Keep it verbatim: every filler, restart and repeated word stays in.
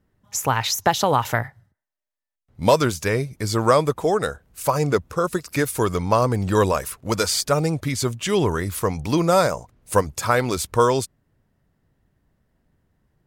slash special offer. Mother's Day is around the corner. Find the perfect gift for the mom in your life with a stunning piece of jewelry from Blue Nile. From timeless pearls